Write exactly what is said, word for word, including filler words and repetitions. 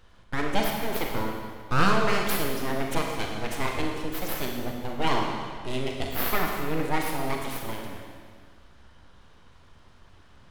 On this principle, all maxims are rejected which are inconsistent with the will being itself universal legislator.